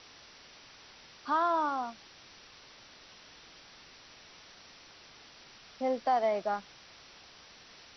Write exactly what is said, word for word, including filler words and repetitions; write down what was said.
हाँ, हिलता रहेगा।